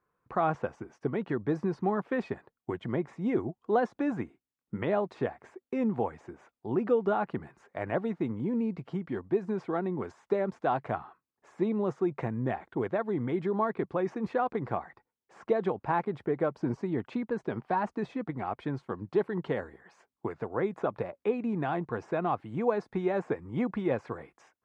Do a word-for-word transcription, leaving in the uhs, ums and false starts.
Processes to make your business more efficient, which makes you less busy. Mail checks, invoices, legal documents, and everything you need to keep your business running with Stamps dot com. Seamlessly connect with every major marketplace and shopping cart. Schedule package pickups and see your cheapest and fastest shipping options from different carriers, with rates up to eighty-nine percent off U S P S and U P S rates.